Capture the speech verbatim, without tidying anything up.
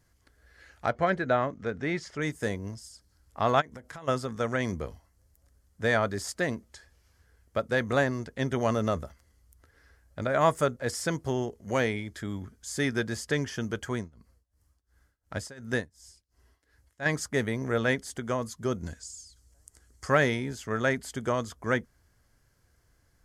I pointed out that these three things are like the colors of the rainbow. They are distinct, but they blend into one another. And I offered a simple way to see the distinction between them. I said this: thanksgiving relates to God's goodness. Praise relates to God's greatness.